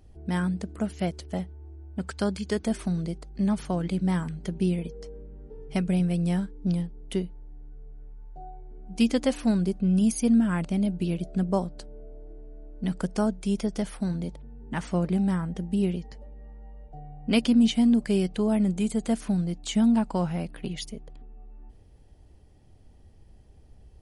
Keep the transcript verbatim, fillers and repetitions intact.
me anë të profetëve, në këto ditët e fundit në foli me anë të Birit. Hebrejve një, një, dy. Ditët e fundit nisin me ardhjen e Birit në botë. Në këto ditët e fundit na foli me anë të Birit. Ne kemi qenë duke jetuar në ditët e fundit që nga koha e Krishtit.